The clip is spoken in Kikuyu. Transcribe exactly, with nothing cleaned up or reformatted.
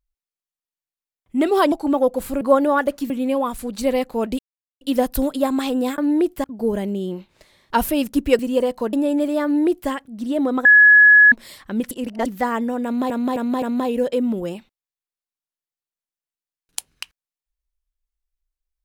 Nĩ mũhanya kuma gũkũ bũrũri wandĩkithĩrio wa bunjire rekondi ithatũ ya mahenya mita ngũrani. Faith Kipyegon rekondi inyainĩ rĩa mita ngiri ĩmwe magana mita ithano na mairo ĩmwe.